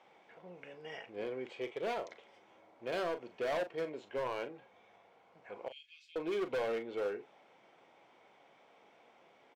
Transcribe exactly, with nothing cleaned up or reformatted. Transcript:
Then we take it out. Now the dowel pin is gone, and all those little needle bearings are